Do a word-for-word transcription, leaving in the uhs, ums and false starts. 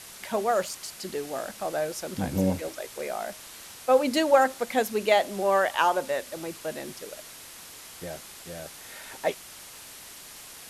coerced to do work, although sometimes mm-hmm. it feels like we are. But we do work because we get more out of it than we put into it. Yeah, yeah. I